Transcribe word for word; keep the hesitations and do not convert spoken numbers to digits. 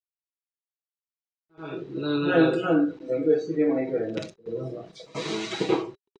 那那那两个世界贸易个人的。